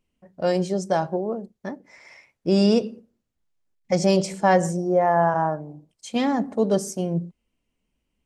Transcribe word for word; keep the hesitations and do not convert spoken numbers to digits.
Anjos da Rua, né? E a gente fazia, tinha tudo assim,